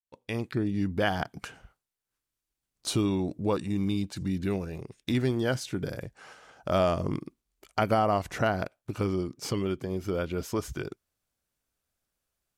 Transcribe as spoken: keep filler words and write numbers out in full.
anchor you back to what you need to be doing. Even yesterday, um, I got off track because of some of the things that I just listed.